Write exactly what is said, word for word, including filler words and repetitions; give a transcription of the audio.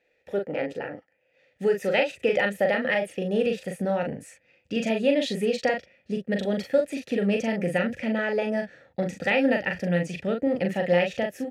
Brücken entlang. Wohl zu Recht gilt Amsterdam als Venedig des Nordens. Die italienische Seestadt liegt mit rund vierzig Kilometern Gesamtkanallänge und dreihundertachtundneunzig Brücken im Vergleich dazu